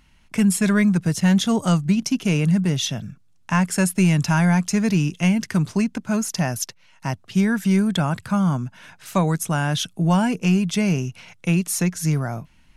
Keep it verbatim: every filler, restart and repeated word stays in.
Considering the potential of B T K inhibition, access the entire activity and complete the post-test at peerview.com forward slash YAJ860.